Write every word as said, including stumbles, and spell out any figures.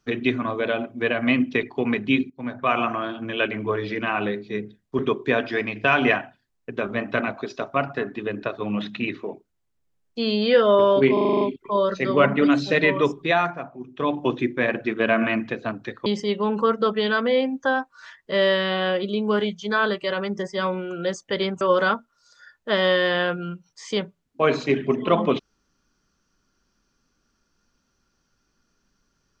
e dicono vera- veramente come, di- come parlano nella lingua originale, che il doppiaggio in Italia e da vent'anni a questa parte è diventato uno schifo. Sì, Per io cui se concordo con guardi una questa serie cosa. doppiata, purtroppo ti perdi veramente tante cose. Sì, sì, concordo pienamente. Eh, in lingua originale chiaramente sia un'esperienza ora. Ehm, sì. Poi sì, purtroppo